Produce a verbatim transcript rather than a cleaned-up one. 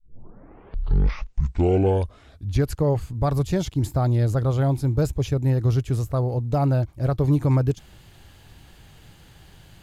szpitala. Dziecko w bardzo ciężkim stanie, zagrażającym bezpośrednio jego życiu, zostało oddane ratownikom medycznym.